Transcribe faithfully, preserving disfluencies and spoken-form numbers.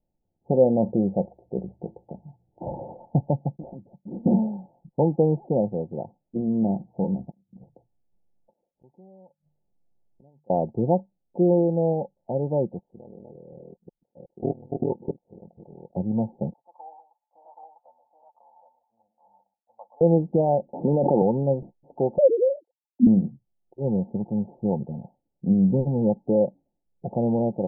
それの T シャツ着てる人とか。本当に好きな人たちが、みんなそうな感じでした。僕も、なんか、デラックのアルバイトするので、おー、よくありましたね。ゲーム好きはみんな多分同じ思考か。うん。ゲームの仕事にしようみたいな。うん。ゲームやってお金もらえたら